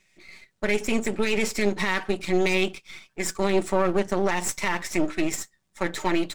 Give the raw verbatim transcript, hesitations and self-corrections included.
But I think the greatest impact we can make is going forward with the last tax increase for twenty